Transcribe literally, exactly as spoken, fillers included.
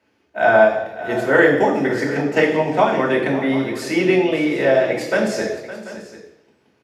uh, it's very important because it can take a long time, or they can be exceedingly uh, expensive.